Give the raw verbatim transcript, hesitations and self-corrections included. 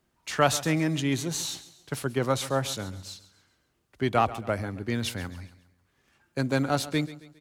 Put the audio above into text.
trusting in Jesus to forgive us for our sins, to be adopted by him, to be in his family, and then us being